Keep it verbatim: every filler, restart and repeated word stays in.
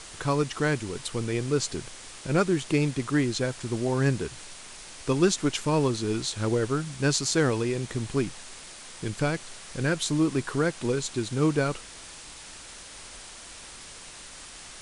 college graduates when they enlisted, and others gained degrees after the war ended. The list which follows is, however, necessarily incomplete. In fact, an absolutely correct list is no doubt